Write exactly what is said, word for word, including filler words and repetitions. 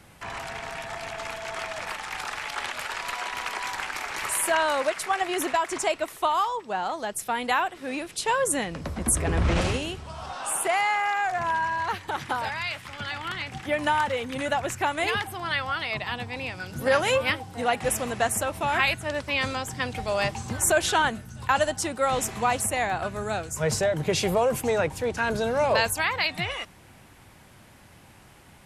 So, which one of you is about to take a fall? Well, let's find out who you've chosen. It's going to be Sarah. It's all right. It's the one I wanted. You're nodding. You knew that was coming? No, it's the one I wanted out of any of them. So. Really? Yeah. You like this one the best so far? Heights are the thing I'm most comfortable with. So, Sean, out of the two girls, why Sarah over Rose? Why Sarah? Because she voted for me like three times in a row. That's right, I did.